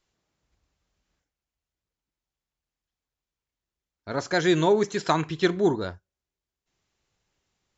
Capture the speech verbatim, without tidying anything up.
Расскажи новости Санкт-Петербурга.